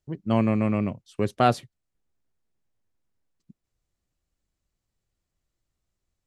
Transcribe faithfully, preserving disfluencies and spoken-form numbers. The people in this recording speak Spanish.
Uy, no, no, no, no, no, su espacio.